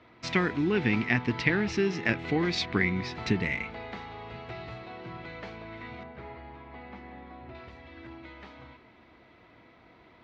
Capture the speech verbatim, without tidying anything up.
Start living at the terraces at Forest Springs today.